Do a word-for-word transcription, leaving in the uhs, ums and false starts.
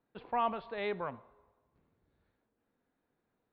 His promise to Abram.